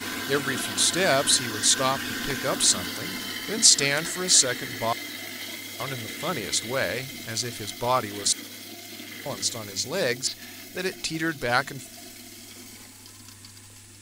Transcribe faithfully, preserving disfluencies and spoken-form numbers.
Every few steps, he would stop to pick up something, then stand for a second bob down in the funniest way, as if his body was balanced on his legs, that it teetered back and